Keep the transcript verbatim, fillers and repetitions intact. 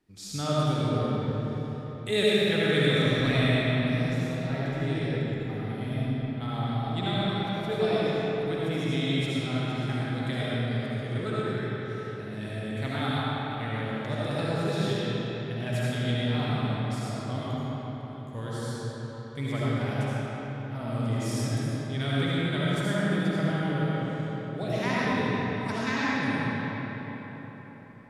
Snubs to the world. If everybody has a plan, has an idea, uh, you know, I feel like with these games, sometimes you kind of look at them and like, look at and then come out, and you're like, what the hell is this shit? And that's when you get out. Cyberpunk, of course, things like that. I don't know if these, you know, thinking, you know, just trying to come out. What happened? What happened?